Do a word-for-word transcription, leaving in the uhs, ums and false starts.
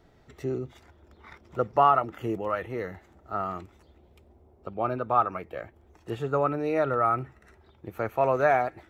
to the bottom cable right here. Um, the one in the bottom right there. This is the one in the aileron. If I follow that,